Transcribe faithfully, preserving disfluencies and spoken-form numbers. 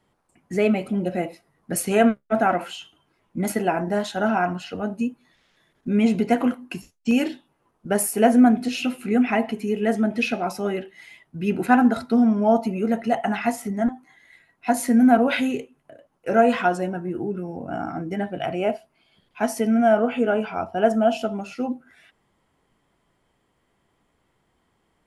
زي ما يكون جفاف، بس هي ما تعرفش. الناس اللي عندها شراهة على المشروبات دي مش بتاكل كتير، بس لازمًا تشرب في اليوم حاجات كتير، لازمًا تشرب عصاير، بيبقوا فعلًا ضغطهم واطي، بيقول لك لأ أنا حاسس إن أنا حاسس إن أنا روحي رايحة زي ما بيقولوا عندنا في الأرياف، حاسس إن أنا روحي رايحة، فلازمًا أشرب مشروب